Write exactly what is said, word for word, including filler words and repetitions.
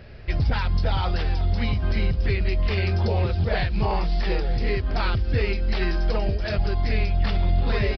Top dollar, we deep in the game, call us rap monsters. Hip hop saviors, don't ever think you can play